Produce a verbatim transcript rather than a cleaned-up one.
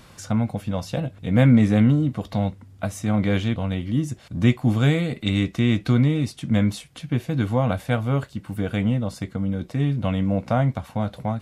extrêmement confidentiel. Et même mes amis, pourtant assez engagés dans l'église, découvraient et étaient étonnés, stu- même stupéfaits de voir la ferveur qui pouvait régner dans ces communautés, dans les montagnes, parfois à trois